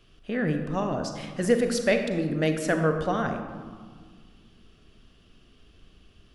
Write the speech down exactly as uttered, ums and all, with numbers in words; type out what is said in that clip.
Here he paused, as if expecting me to make some reply.